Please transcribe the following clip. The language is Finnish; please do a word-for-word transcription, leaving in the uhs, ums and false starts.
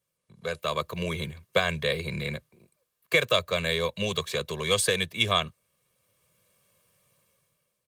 vertaa vaikka muihin bändeihin, niin kertaakaan ei ole muutoksia tullut, jos ei nyt ihan